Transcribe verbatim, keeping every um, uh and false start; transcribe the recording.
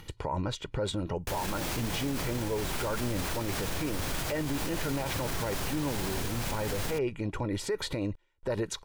promised to President Obama in Jinping Rose Garden in twenty fifteen and the International Tribunal ruling by The Hague in twenty sixteen that its